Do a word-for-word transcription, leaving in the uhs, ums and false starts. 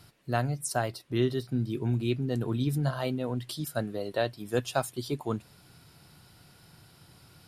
Lange Zeit bildeten die umgebenden Olivenhaine und Kiefernwälder die wirtschaftliche Grundlage.